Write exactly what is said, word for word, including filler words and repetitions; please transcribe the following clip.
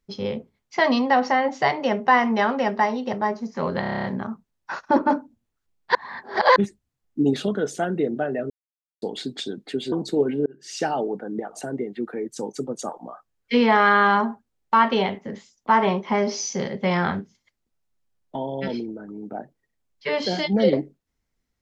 些，像领导三三点半、两点半、一点半就走人了。你说的三点半两走是指就是工作日下午的两三点就可以走这么早吗？对呀，八点这八点开始这样子，就哦，是明白明白。就是那那你